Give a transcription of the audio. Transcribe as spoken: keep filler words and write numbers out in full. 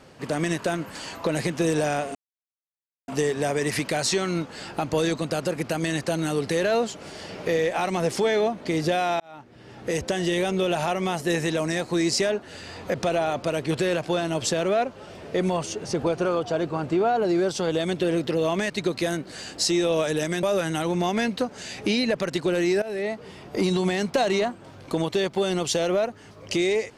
Que también están con la gente de la, de la verificación, han podido constatar que también están adulterados. Eh, armas de fuego, que ya están llegando las armas desde la unidad judicial eh, para, para que ustedes las puedan observar. Hemos secuestrado chalecos antibalas, diversos elementos electrodomésticos que han sido elementos en algún momento, y la particularidad de indumentaria, como ustedes pueden observar, que